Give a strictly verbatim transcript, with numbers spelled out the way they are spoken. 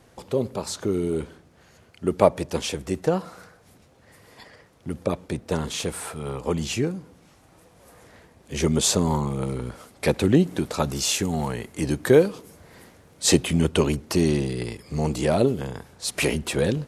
Importante parce que le pape est un chef d'État, le pape est un chef religieux. Je me sens euh, catholique de tradition et, et de cœur. C'est une autorité mondiale, spirituelle.